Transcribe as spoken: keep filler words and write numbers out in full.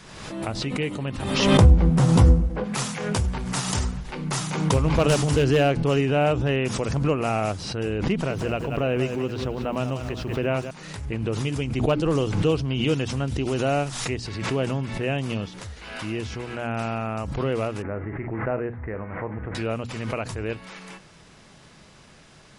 Así que comenzamos. Con un par de apuntes de actualidad, eh, por ejemplo, las eh, cifras de la compra de vehículos de segunda mano, que supera en dos mil veinticuatro los dos millones, una antigüedad que se sitúa en once años. Y es una prueba de las dificultades que a lo mejor muchos ciudadanos tienen para acceder